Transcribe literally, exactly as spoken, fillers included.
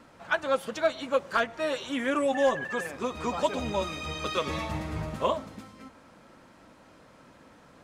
앉아가 솔직하게 이거 갈 때 이 외로움은 그 그 그 고통은 어떤 어?